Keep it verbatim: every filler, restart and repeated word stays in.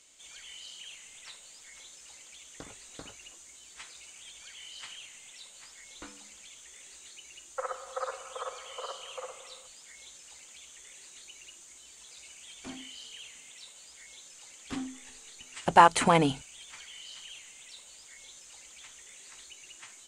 About twenty.